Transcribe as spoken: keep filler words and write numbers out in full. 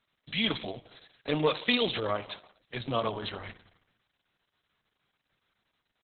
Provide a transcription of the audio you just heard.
beautiful, and what feels right is not always right.